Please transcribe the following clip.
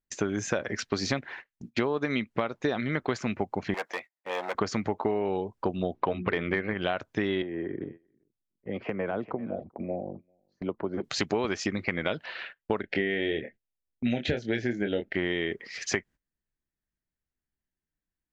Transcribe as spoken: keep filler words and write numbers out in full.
de esa exposición. Yo de mi parte, a mí me cuesta un poco, fíjate, eh, me cuesta un poco como comprender el arte en general, como, como si lo puedo, si puedo decir en general, porque muchas veces de lo que se